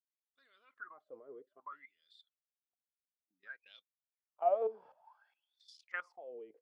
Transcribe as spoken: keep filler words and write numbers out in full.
Anyway, that's pretty much some of my weeks. What about you guys? Yeah, Cap. Oh, stressful week